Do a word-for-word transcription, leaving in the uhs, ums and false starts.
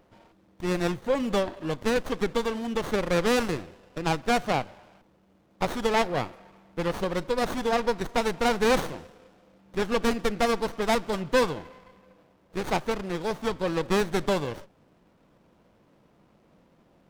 Y en el fondo, lo que ha hecho que todo el mundo se rebele en Alcázar ha sido el agua, pero sobre todo ha sido algo que está detrás de eso, que es lo que ha intentado Cospedal con todo, que es hacer negocio con lo que es de todos.